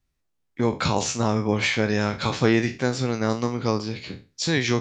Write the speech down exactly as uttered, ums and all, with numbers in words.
Yok kalsın abi boş ver ya. Kafayı yedikten sonra ne anlamı kalacak? Sen